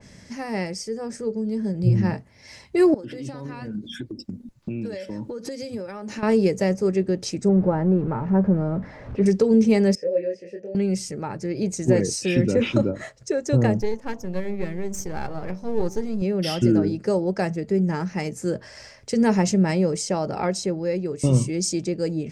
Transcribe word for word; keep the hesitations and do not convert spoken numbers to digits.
害，十到十五公斤很厉害，嗯，因为我对象他，是不行。嗯，你对，说。我最近有让他也在做这个体重管理嘛，他可能就是冬天的时候，尤其是冬令时嘛，就是一直在对，是吃，的，就是的。就就感嗯，觉他整个人圆润起来了。然后我最近也有了解到一是。个，我感觉对男孩子真的还是蛮有效的，而且我也有去嗯。学习这个饮